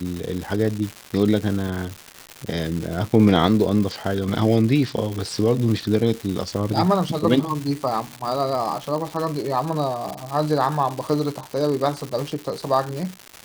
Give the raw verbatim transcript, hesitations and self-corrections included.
الحاجات دي، يقول لك انا اكل من عنده انضف حاجه. ما هو نضيف اه، بس برضه مش لدرجه الاسعار يا دي. عم انا مش طب هجيب انت حاجه نضيفه يا عم، لا لا عشان اكل حاجه نضيفة. يا عم انا هنزل يا عم عند خضر تحتيه بيبيع سندوتش ب سبعة جنيه،